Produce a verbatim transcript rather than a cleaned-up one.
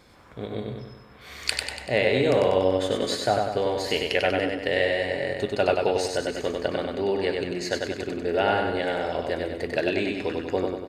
Mh-mh. Eh, io sono stato sì, chiaramente tutta la costa di fronte a Manduria, quindi San Pietro in Bevagna, ovviamente Gallipoli, poi